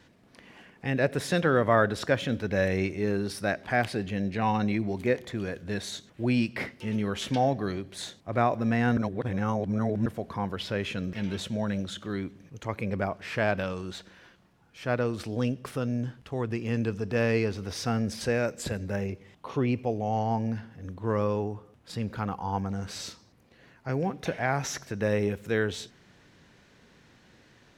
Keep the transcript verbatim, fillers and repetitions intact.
And at the center of our discussion today is that passage in John. You will get to it this week in your small groups about the man. What a wonderful conversation in this morning's group. We're talking about shadows. Shadows lengthen toward the end of the day as the sun sets, and they creep along and grow, seem kind of ominous. I want to ask today if there's